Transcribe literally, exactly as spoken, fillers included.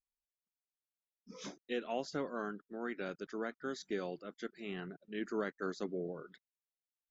It also earned Morita the Directors Guild of Japan New Directors Award.